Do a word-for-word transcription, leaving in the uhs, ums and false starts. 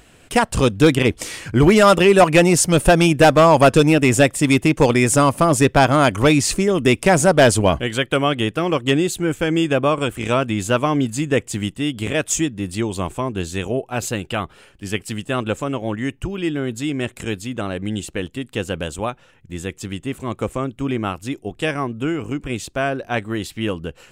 quatre degrés. Louis-André, l'organisme Famille d'abord, va tenir des activités pour les enfants et parents à Gracefield et Casabazois. Exactement, Gaétan. L'organisme Famille d'abord offrira des avant-midi d'activités gratuites dédiées aux enfants de zéro à cinq ans. Des activités anglophones auront lieu tous les lundis et mercredis dans la municipalité de Casabazois. Des activités francophones tous les mardis au quarante-deux rue principale à Gracefield.